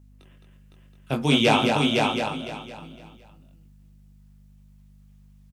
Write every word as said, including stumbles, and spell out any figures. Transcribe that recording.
很不一样，不一样，不一样。